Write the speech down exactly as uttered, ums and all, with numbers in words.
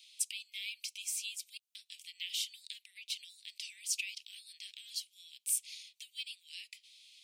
It's been named this year's winner of the National Aboriginal and Torres Strait Islander Art Awards. The winning work,